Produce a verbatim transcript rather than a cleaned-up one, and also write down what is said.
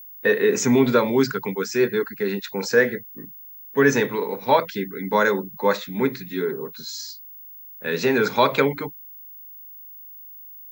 esse mundo da música com você, ver o que que a gente consegue. Por exemplo, o rock, embora eu goste muito de outros é, gêneros, rock é um que eu